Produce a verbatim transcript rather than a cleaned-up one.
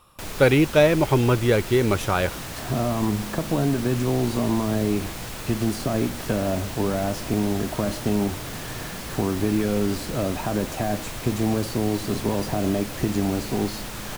तरीक़े मुहम्मदिया के मशाइख। Um, a couple individuals on my hidden site uh, were asking, requesting for videos of how to attach pigeon whistles as well as how to make pigeon whistles.